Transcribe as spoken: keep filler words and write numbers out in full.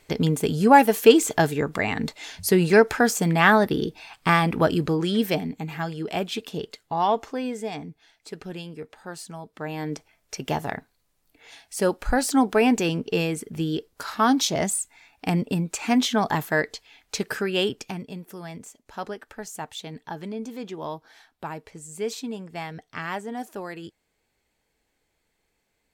It means that you are the face of your brand. So your personality and what you believe in and how you educate all plays in to putting your personal brand together. So personal branding is the conscious and intentional effort to create and influence public perception of an individual by positioning them as an authority